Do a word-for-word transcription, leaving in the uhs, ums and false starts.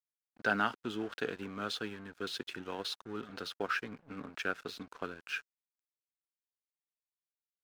Danach besuchte er die Mercer University Law School und das Washington und Jefferson College.